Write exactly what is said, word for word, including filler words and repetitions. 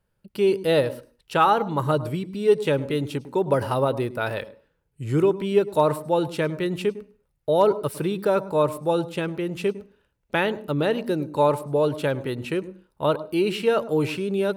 के एफ़ चार महाद्वीपीय चैंपियनशिप को बढ़ावा देता है, यूरोपीय korfball championship, all Africa korfball championship, pan American korfball championship और एशिया ओशिनिया